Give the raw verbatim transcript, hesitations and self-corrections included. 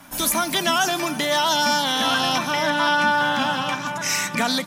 तू संग नाल मुंडिया गल